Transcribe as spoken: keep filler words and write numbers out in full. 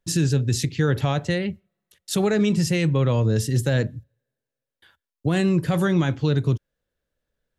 promises of the Securitate. So what I mean to say about all this is that when covering my political